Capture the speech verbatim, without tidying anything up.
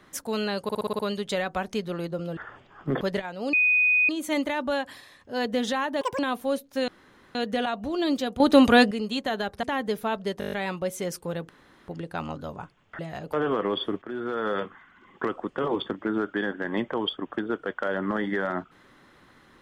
Cu conducerea partidului, domnul Codreanu. Unii se întreabă deja dacă a fost de la bun început un proiect gândit, adaptat de fapt de Traian Băsescu în Republica Moldova. Cu adevăr, o surpriză plăcută, o surpriză binevenită, o surpriză pe care noi